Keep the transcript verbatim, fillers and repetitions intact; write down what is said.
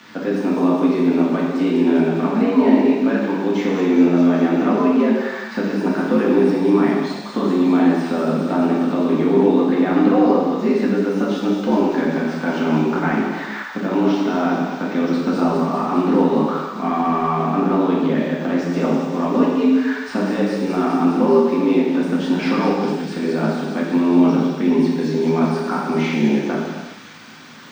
Соответственно, было выделено в отдельное направление, и поэтому получила именно название андрология, соответственно, которой мы занимаемся. Кто занимается данной патологией, уролог или андролог, вот здесь это достаточно тонкая, так скажем, грань, потому что, как я уже сказал, андролог, андрология – это раздел урологии, соответственно, андролог имеет достаточно широкую специализацию, поэтому он может, в принципе, заниматься как мужчинами, так